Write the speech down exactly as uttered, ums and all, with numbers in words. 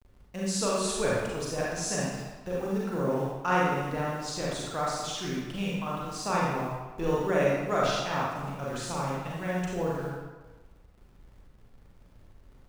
And so swift was that descent that when the girl, idling down the steps across the street, came onto the sidewalk, Bill Gregg rushed out from the other side and ran toward her.